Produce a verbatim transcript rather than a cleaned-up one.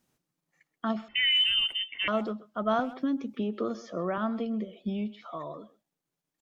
I found a crowd of about twenty people surrounding the huge hall.